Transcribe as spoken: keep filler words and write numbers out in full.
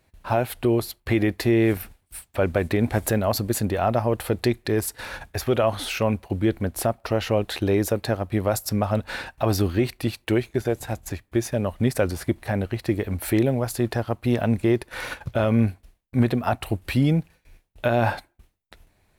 Halfdose P D T, weil bei den Patienten auch so ein bisschen die Aderhaut verdickt ist. Es wurde auch schon probiert, mit Subthreshold-Lasertherapie was zu machen, aber so richtig durchgesetzt hat sich bisher noch nichts. Also es gibt keine richtige Empfehlung, was die Therapie angeht. Ähm, mit dem Atropin, äh,